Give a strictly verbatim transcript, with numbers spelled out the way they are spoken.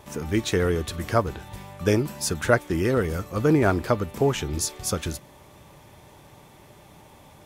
of each area to be covered. Then subtract the area of any uncovered portions, such as